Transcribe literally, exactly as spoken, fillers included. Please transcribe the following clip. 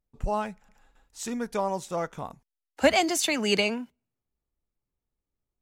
Apply. See mcdonalds dot com. Put industry leading